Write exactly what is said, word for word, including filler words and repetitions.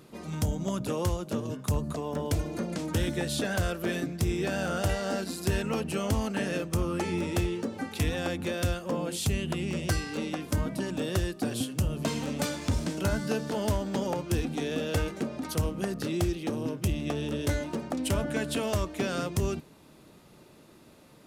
مومو دادا کاکا بگه شهروندی از دل و جان بایی که اگه عاشقی و دل تشنوی رد پامو بگه تا به دیر یا بیه چاک چاک بود